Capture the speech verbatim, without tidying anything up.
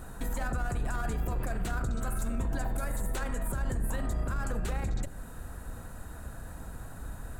Ist ja aber die A D V kann warten, was für Midlife Crisis, deine Zahlen sind alle wack.